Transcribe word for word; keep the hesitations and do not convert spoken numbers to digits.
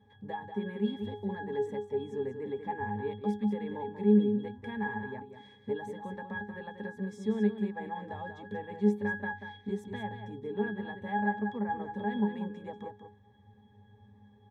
Da Tenerife, una delle sette isole delle Canarie, ospiteremo Grimilde Canaria. Nella seconda parte della trasmissione, che va in onda oggi preregistrata, gli esperti dell'Ora della Terra proporranno tre momenti di approfondimento.